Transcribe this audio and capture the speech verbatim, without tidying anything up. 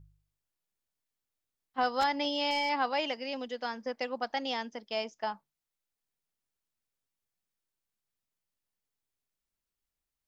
हवा नहीं है, हवा ही लग रही है मुझे तो आंसर। तेरे को पता नहीं आंसर क्या है इसका?